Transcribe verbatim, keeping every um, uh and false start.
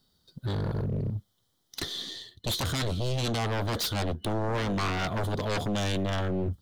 Um, dus er gaan hier en daar wel wedstrijden door, maar over het algemeen um,